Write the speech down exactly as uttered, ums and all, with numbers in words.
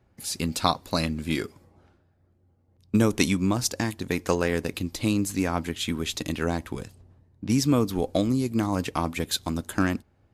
in top plan view. Note that you must activate the layer that contains the objects you wish to interact with. These modes will only acknowledge objects on the current